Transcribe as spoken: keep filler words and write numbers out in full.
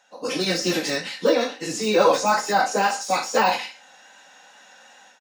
with Liam Stephenson. Liam is the C E O of Sock Stack, Sock Stack,